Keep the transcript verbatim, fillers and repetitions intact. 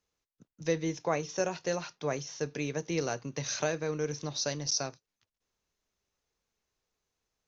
Fe fydd gwaith yr adeiladwaith y brif adeilad yn dechrau o fewn yr wythnosau nesaf.